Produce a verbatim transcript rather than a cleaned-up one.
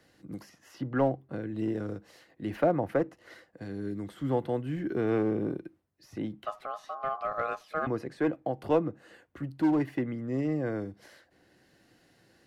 donc ciblant euh, les, euh, les femmes en fait. Euh, donc sous-entendu, euh, c'est une relation homosexuelle entre hommes plutôt efféminés. Euh,